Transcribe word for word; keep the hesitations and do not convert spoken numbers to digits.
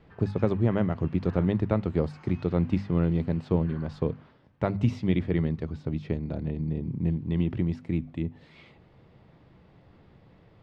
questo caso qui a me mi ha colpito talmente tanto che ho scritto tantissimo nelle mie canzoni, ho messo tantissimi riferimenti a questa vicenda nei, nei, nei miei primi scritti.